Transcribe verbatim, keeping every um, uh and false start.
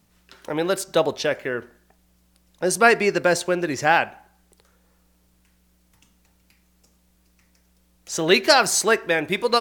I mean, let's double check here. This might be the best win that he's had. Salikov's slick, man. People don't